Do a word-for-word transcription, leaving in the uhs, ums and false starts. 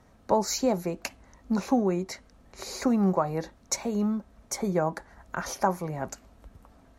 bolsiefig, nghlwyd, llwyngwair, teim, taeog a llafliad.